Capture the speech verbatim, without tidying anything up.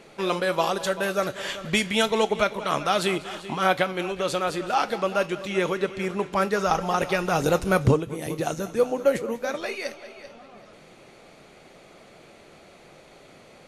लंबे वाल छड़े सन बीबियां को लोग घुटांदा सी। मैं आख्या मैनू दसना सी ला के बंदा जुत्ती इहो जे पीर नूं पांच हजार मार के आंदा हजरत मैं भुल गया इजाजत दिओ मुड्ढों शुरू कर लईए।